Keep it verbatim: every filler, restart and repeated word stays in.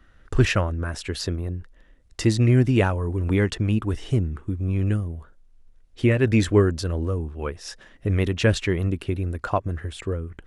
Push on, Master Simeon. 'Tis near the hour when we are to meet with him whom you know." He added these words in a low voice, and made a gesture indicating the Copmanhurst road.